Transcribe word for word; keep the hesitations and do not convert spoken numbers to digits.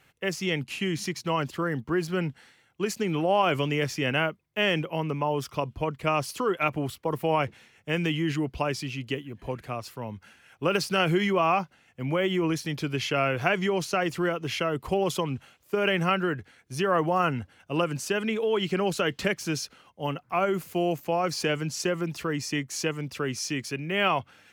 S E N Q six ninety-three in Brisbane, listening live on the S E N app and on the Moles Club podcast through Apple, Spotify, and the usual places you get your podcast from. Let us know who you are and where you're listening to the show. Have your say throughout the show. Call us on thirteen hundred, oh one, eleven seventy, or you can also text us on oh four five seven, seven three six, seven three six. And now